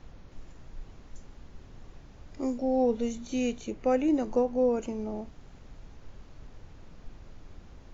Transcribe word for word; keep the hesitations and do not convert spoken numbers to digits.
голос дети полина гагарина